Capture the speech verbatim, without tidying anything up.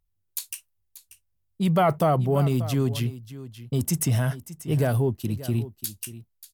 Ibe atọ abụọ na-eji oji, n'etiti ha ị ga-ahụ okirikiri.